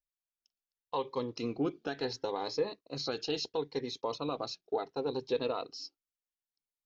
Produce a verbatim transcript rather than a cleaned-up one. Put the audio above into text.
El contingut d'aquesta base es regeix pel que disposa la base quarta de les generals.